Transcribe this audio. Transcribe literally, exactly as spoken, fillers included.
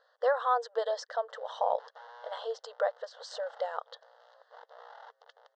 There Hans bid us come to a halt, and a hasty breakfast was served out.